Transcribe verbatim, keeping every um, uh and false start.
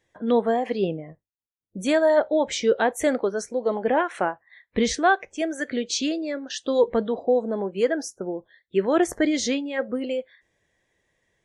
«Новое время». Делая общую оценку заслугам графа, пришла к тем заключениям, что по духовному ведомству его распоряжения были